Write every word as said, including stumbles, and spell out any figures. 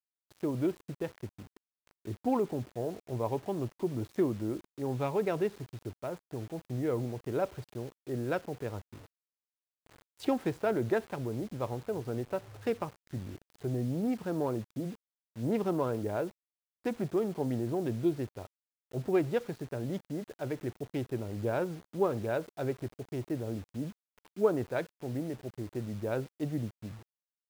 C O deux supercritique. Et pour le comprendre, on va reprendre notre courbe de C O deux et on va regarder ce qui se passe si on continue à augmenter la pression et la température. Si on fait ça, le gaz carbonique va rentrer dans un état très particulier. Ce n'est ni vraiment un liquide, ni vraiment un gaz, c'est plutôt une combinaison des deux états. On pourrait dire que c'est un liquide avec les propriétés d'un gaz, ou un gaz avec les propriétés d'un liquide, ou un état qui combine les propriétés du gaz et du liquide.